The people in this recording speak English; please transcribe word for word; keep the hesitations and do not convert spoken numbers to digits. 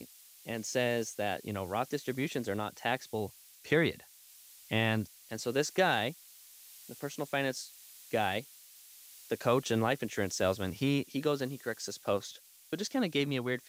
and says that, you know, Roth distributions are not taxable, period. And and so this guy, the personal finance guy, the coach and life insurance salesman, he he goes and he corrects this post. It just kind of gave me a weird